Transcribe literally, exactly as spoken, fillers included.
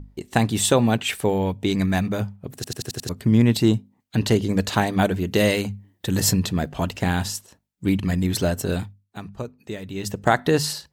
thank you so much for being a member of the community and taking the time out of your day to listen to my podcast, read my newsletter, and put the ideas to practice.